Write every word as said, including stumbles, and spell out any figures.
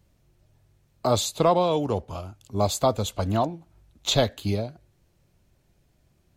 Es troba a Europa: l'estat espanyol, Txèquia.